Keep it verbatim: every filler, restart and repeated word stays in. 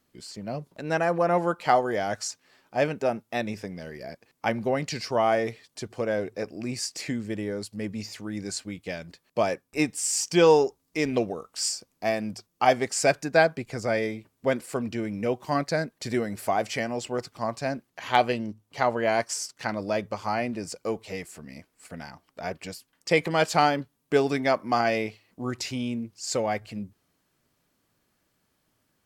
you know? And then I went over Cal Reacts. I haven't done anything there yet. I'm going to try to put out at least two videos, maybe three this weekend, but it's still in the works. And I've accepted that because I went from doing no content to doing five channels worth of content. Having Cal Reacts kind of lag behind is okay for me for now. I've just taken my time building up my routine so I can